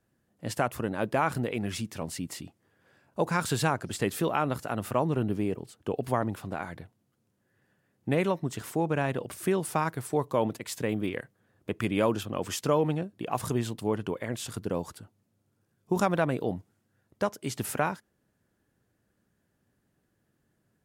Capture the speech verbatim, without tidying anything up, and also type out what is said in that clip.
en staat voor een uitdagende energietransitie. Ook Haagse Zaken besteedt veel aandacht aan een veranderende wereld, de opwarming van de aarde. Nederland moet zich voorbereiden op veel vaker voorkomend extreem weer, met periodes van overstromingen die afgewisseld worden door ernstige droogte. Hoe gaan we daarmee om? Dat is de vraag